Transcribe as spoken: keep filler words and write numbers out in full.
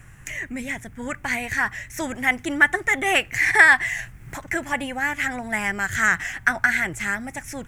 ไม่อยากจะพูดไปค่ะสูตรนั้นกินมาตั้งแต่เด็กค่ะคือพอดีว่าทางโรงแรมอะค่ะเอาอาหารช้างมาจากสูตร